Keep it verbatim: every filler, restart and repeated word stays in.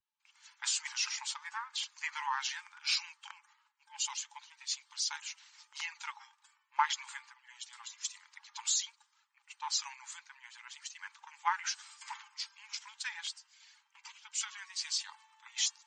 Assumir as responsabilidades, liderou a agenda, juntou um consórcio com trinta e cinco parceiros e entregou mais de noventa milhões de euros de investimento. Aqui estão cinco, no total serão noventa milhões de euros de investimento com vários produtos. Um dos produtos é este, um produto absolutamente essencial para isto.